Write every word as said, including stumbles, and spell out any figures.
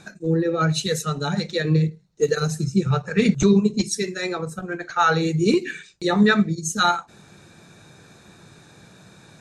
මූල්‍ය වර්ෂය සඳහා ඒ කියන්නේ දෙදාස් විසිහතර ජූනි තිස් වෙනිදාෙන් අවසන් වෙන කාලයේදී යම් යම් වීසා